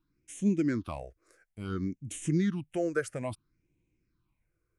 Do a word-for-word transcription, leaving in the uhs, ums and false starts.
fundamental um, definir o tom desta nossa